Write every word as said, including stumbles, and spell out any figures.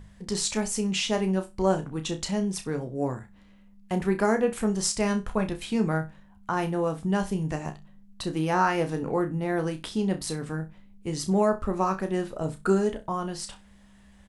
a distressing shedding of blood which attends real war, and regarded from the standpoint of humor, I know of nothing that, to the eye of an ordinarily keen observer, is more provocative of good, honest